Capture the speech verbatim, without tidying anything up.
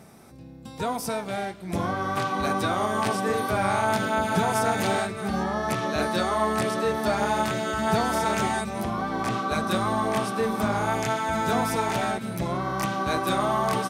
Danse avec moi, la danse des vagues. Danse avec moi, la danse des vagues. Danse avec moi, la danse des vagues. Danse avec moi, la danse.